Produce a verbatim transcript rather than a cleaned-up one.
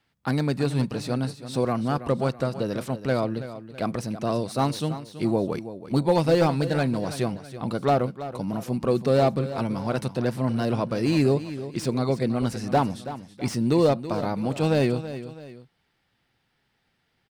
han emitido sus impresiones sobre las nuevas propuestas de teléfonos plegables que han presentado Samsung y Huawei. Muy pocos de ellos admiten la innovación, aunque claro, como no fue un producto de Apple, a lo mejor estos teléfonos nadie los ha pedido y son algo que no necesitamos. Y sin duda, para muchos de ellos,